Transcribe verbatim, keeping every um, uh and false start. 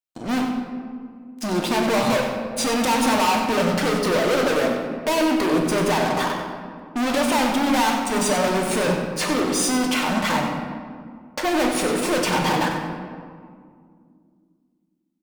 几天过后，千张小王领退左右的人单独接见了他，与这赛居呢进行了一次促膝长谈。通过此次长谈呢，